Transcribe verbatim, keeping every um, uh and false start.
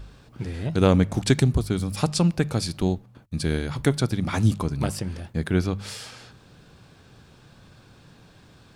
네. 그다음에 국제 캠퍼스에서는 사 점대까지도 이제 합격자들이 많이 있거든요. 맞습니다. 예, 그래서